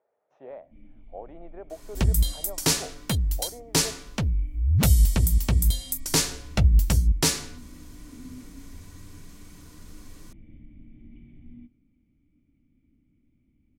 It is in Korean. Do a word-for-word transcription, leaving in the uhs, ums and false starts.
어린이들의 목소리를 반영하고 어린이들의